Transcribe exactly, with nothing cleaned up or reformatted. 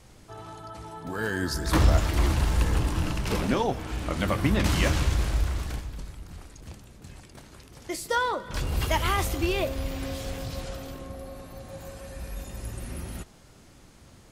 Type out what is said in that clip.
Where is this platform? No, I've never been in here. The stone! That has to be it.